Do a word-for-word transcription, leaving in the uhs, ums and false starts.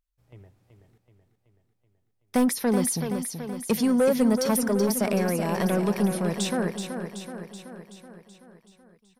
Thanks for listening. If you live in the Tuscaloosa area and are looking for a church,